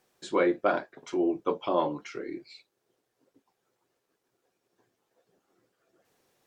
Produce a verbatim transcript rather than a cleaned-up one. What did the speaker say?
his way back toward the palm trees.